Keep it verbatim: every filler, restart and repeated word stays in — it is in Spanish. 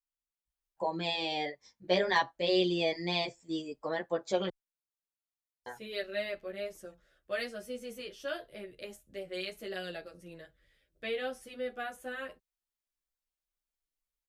comer, ver una peli en Netflix, comer pochoclo. Sí, re, por eso. Por eso, sí, sí, sí. Yo eh, es desde ese lado la consigna. Pero sí me pasa